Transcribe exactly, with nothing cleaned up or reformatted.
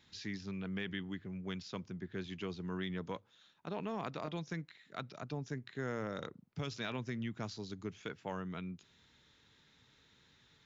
season and maybe we can win something because you're Jose Mourinho. But I don't know. I, I don't think. I, I don't think uh, personally. I don't think Newcastle's a good fit for him. And